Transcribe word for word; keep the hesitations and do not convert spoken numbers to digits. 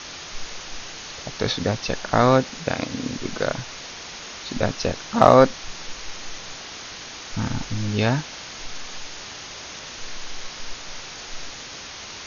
atau sudah check out, dan ini juga sudah check out. Nah, ini dia.